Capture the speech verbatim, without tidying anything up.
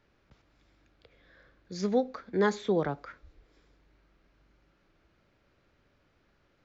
звук на сорок